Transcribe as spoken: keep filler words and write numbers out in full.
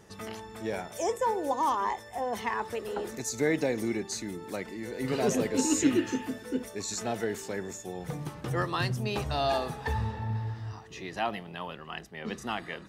Yeah. It's a lot uh, happening. It's very diluted too. Like even as like a soup, it's just not very flavorful. It reminds me of, oh geez, I don't even know what it reminds me of. It's not good.